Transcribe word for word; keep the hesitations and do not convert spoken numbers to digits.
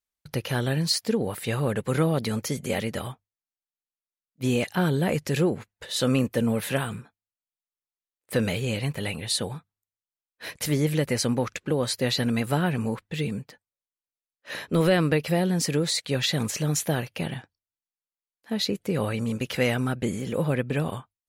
återkallar en strof jag hörde på radion tidigare idag. Vi är alla ett rop som inte når fram. För mig är det inte längre så. Tvivlet är som bortblåst och jag känner mig varm och upprymd. Novemberkvällens rusk gör känslan starkare. Här sitter jag i min bekväma bil och har det bra,